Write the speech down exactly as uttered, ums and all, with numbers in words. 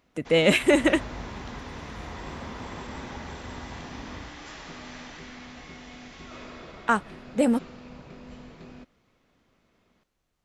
ててあ、でも